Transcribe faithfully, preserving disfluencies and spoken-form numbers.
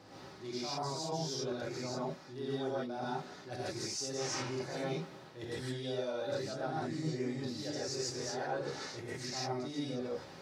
des chansons sur la prison, l'éloignement, la tristesse, les trains. Et puis, euh, évidemment, lui, il a eu une vie assez spéciale. Et puis, chanter, là,